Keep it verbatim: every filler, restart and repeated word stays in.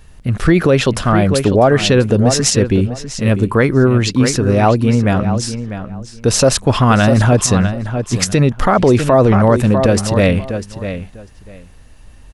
In pre-glacial times, the watershed of the Mississippi and of the great rivers east of the Allegheny Mountains, the Susquehanna and Hudson, extended probably farther north than it does today.